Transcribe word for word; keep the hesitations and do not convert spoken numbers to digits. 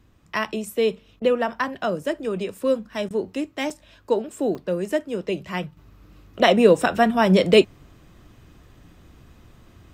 a i xê đều làm ăn ở rất nhiều địa phương hay vụ kit test cũng phủ tới rất nhiều tỉnh thành. Đại biểu Phạm Văn Hòa nhận định,